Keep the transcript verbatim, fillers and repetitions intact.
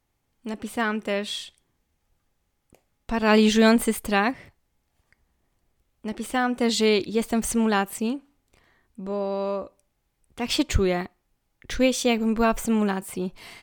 Napisałam też paraliżujący strach. Napisałam też, że jestem w symulacji, bo tak się czuję. Czuję się, jakbym była w symulacji.